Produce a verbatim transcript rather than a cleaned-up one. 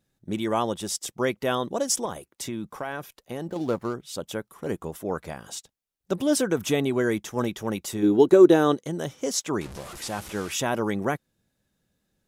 Meteorologists break down what it's like to craft and deliver such a critical forecast. The blizzard of January twenty twenty-two will go down in the history books after shattering records.